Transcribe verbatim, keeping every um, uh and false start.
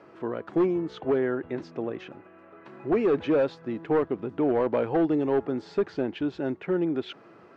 for a clean square installation. We adjust the torque of the door by holding it open six inches and turning the screw.